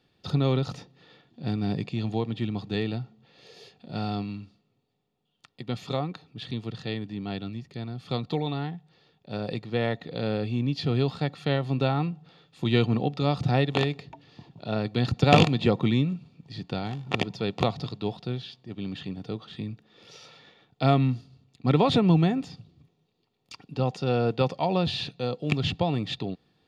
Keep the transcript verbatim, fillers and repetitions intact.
genodigd en uh, ik hier een woord met jullie mag delen. Um, ik ben Frank, misschien voor degenen die mij dan niet kennen. Frank Tollenaar. Uh, ik werk uh, hier niet zo heel gek ver vandaan voor Jeugd met een Opdracht, Heidebeek. Uh, ik ben getrouwd met Jacqueline, die zit daar. We hebben twee prachtige dochters, die hebben jullie misschien net ook gezien. Um, maar er was een moment dat, uh, dat alles uh, onder spanning stond.